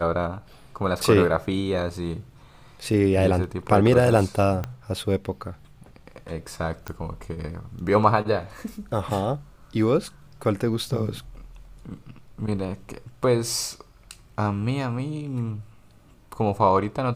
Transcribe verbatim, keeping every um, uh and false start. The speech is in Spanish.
ahora como las Sí, coreografías y, sí, y ese adelant- tipo de Palmira cosas. adelantada a su época. Exacto, como que vio más allá. Ajá. ¿Y vos? ¿Cuál te gusta a vos? Mira, que, pues a mí, a mí, mm, como favorita no